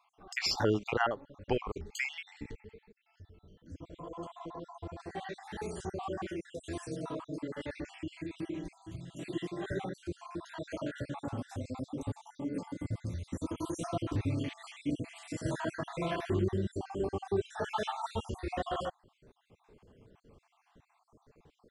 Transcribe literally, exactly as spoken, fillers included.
saldrá por ti.